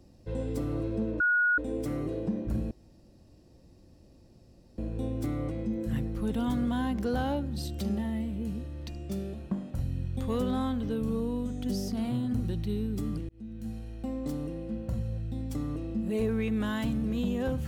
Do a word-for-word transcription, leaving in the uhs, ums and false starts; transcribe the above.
Put on my gloves tonight, pull onto the road to San Bedou. They remind me of